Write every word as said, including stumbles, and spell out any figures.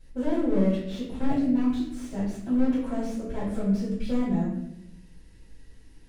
Without a word, she quietly mounted the steps and went across the platform to the piano.